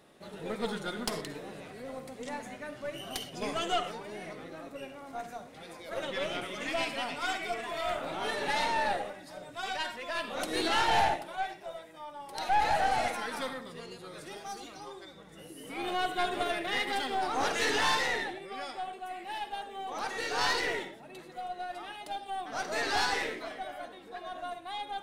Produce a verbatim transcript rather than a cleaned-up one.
శ్రీనివాస్ గౌడ్ గారి నాయకత్వం వర్ధిల్లాలి. శ్రీనివాస్ గౌడ్ గారి నాయకత్వం వర్ధిల్లాలి. హరీష్ రావు గారి నాయకత్వం వర్ధిల్లాలి. సతీష్ కుమార్ గారి నాయకత్వం